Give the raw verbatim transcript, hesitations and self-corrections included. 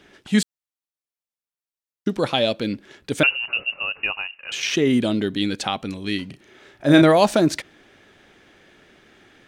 Houston super high up in defense, shade under being the top in the league. And then their offense